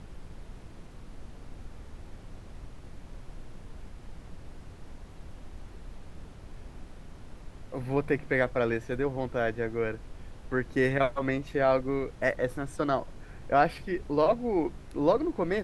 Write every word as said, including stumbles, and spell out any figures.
Eu vou ter que pegar pra ler, você deu vontade agora. Porque realmente é algo. É, é sensacional. Eu acho que logo, logo no começo.